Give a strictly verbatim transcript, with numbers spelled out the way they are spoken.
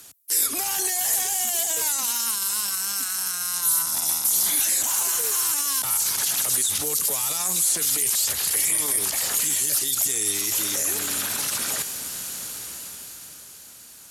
अब इस बोट को आराम से बेच सकते हैं।